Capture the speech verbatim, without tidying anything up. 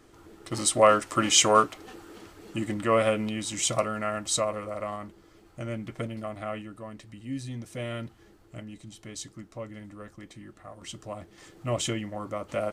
because this wire is pretty short, you can go ahead and use your soldering iron to solder that on. And then depending on how you're going to be using the fan, um, you can just basically plug it in directly to your power supply. And I'll show you more about that